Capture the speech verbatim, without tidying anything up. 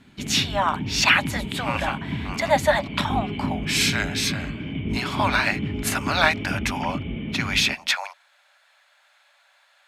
一切哦辖制住了，真的是很痛苦。是是，你后来怎么来得着这位神求